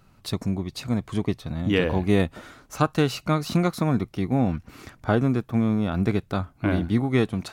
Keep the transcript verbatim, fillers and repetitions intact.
공급이 최근에 부족했잖아요. 예. 거기에 사태의 심각, 심각성을 느끼고 바이든 대통령이 안 되겠다. 우리 예. 미국에 좀